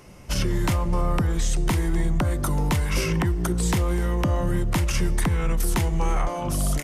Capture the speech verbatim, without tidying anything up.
She on my wrist, baby, make a wish. You could sell your Rari, but you can't afford my outfit.